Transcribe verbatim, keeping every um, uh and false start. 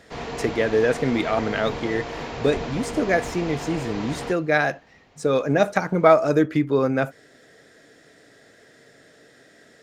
together. That's going to be on out here. But you still got senior season. You still got, so enough talking about other people, enough